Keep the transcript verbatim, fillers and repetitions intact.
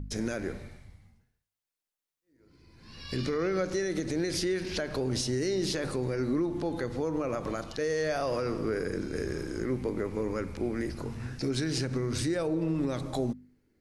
escenario. El problema tiene que tener cierta coincidencia con el grupo que forma la platea o el, el, el grupo que forma el público. Entonces se producía una